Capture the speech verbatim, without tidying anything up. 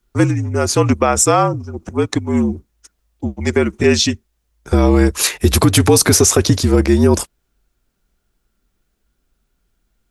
Avec l'élimination du Barça, je ne pouvais que me tourner vers le P S G. Ah ouais. Et du coup, tu penses que ça sera qui qui va gagner entre